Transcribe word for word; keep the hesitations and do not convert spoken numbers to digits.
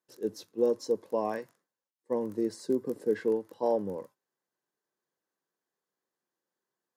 its blood supply from the superficial palmar.